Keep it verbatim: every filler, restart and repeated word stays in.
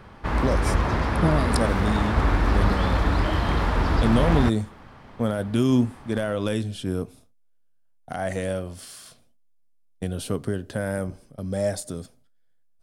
plus. Right. It's not a need. And, uh, and normally, when I do get out of a relationship, I have, in a short period of time, amassed a